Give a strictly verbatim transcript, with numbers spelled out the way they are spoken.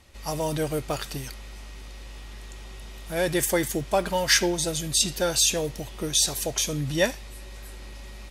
avant de repartir. Hein, des fois, il ne faut pas grand-chose dans une citation pour que ça fonctionne bien.